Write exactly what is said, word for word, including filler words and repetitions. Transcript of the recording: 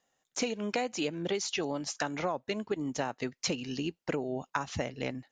Teyrnged i Emrys Jones gan Robin Gwyndaf yw Teulu Bro a Thelyn.